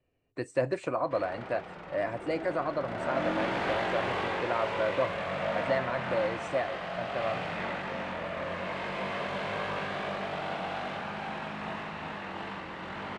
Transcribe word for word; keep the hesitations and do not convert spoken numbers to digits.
تستهدفش العضله. يعني انت آه، هتلاقي كذا عضله مساعده معاك. انت مثلا ممكن تلعب ظهر، هتلاقي معاك الساعد، فانت ما-